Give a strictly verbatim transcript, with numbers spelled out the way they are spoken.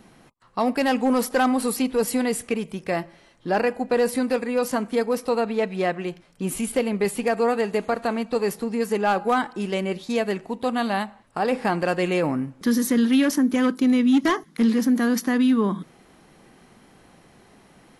Aunque en algunos tramos su situación es crítica, la recuperación del río Santiago es todavía viable, insiste la investigadora del Departamento de Estudios del Agua y la Energía del Cutonalá, Alejandra de León. Entonces el río Santiago tiene vida, el río Santiago está vivo.